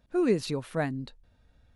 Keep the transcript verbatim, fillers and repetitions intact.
Who is your friend?